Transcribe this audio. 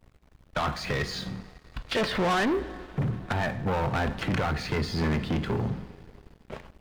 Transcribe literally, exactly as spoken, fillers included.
docs case. Just one? I had, well, I had two docs cases and a key tool.